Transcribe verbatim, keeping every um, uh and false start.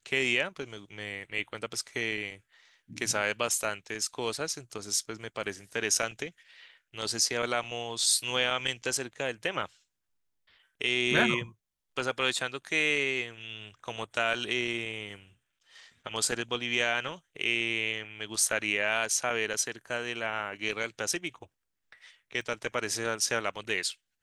qué día, pues me, me- me di cuenta pues que, que sabes bastantes cosas, entonces pues me parece interesante. No sé si hablamos nuevamente acerca del tema. Eh, Claro. pues aprovechando que mm, como tal, eh, vamos, eres boliviano, eh, me gustaría saber acerca de la Guerra del Pacífico. ¿Qué tal te parece si hablamos de eso?